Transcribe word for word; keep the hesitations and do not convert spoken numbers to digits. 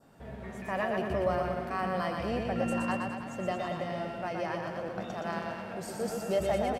Sekarang dikeluarkan lagi pada saat sedang ada perayaan atau upacara khusus, biasanya